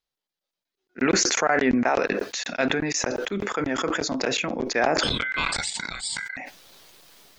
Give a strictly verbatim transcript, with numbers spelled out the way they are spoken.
L'Australian Ballet a donné sa toute première représentation au théâtre le en mai.